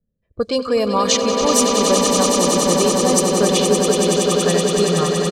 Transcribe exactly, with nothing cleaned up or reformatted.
Potem ko je moški pozitiven na covid devetnajst kršil protokol karantena,